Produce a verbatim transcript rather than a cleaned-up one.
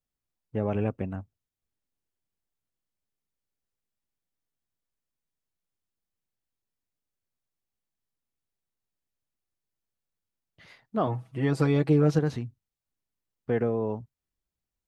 Ya vale la pena. No, yo ya sabía que iba a ser así, pero